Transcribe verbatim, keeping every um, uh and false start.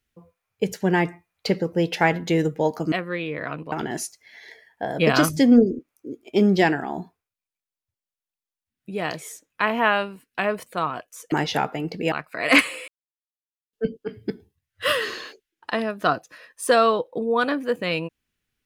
it's when I typically try to do the bulk of my every year on Black. Honest. Uh, yeah. But just in in general. Yes. I have I have thoughts. My shopping to be Black Friday. I have thoughts. So one of the things